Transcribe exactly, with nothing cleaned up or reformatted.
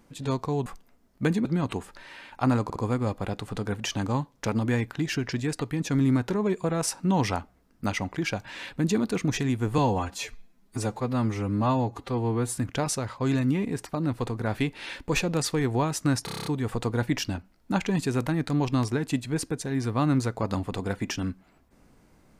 dookoła będzie przedmiotów analogowego aparatu fotograficznego, czarno-białej kliszy trzydziestopięciomilimetrowej oraz noża. Naszą kliszę będziemy też musieli wywołać. Zakładam, że mało kto w obecnych czasach, o ile nie jest fanem fotografii, posiada swoje własne studio fotograficzne. Na szczęście zadanie to można zlecić wyspecjalizowanym zakładom fotograficznym.